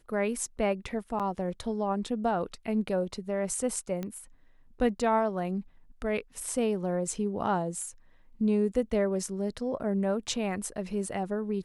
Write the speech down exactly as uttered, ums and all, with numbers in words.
Grace begged her father to launch a boat and go to their assistance, but Darling, brave sailor as he was, knew that there was little or no chance of his ever reaching